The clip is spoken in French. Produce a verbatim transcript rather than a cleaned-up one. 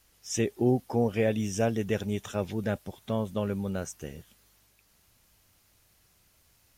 C'est au qu'on réalisa les derniers travaux d'importance dans le monastère.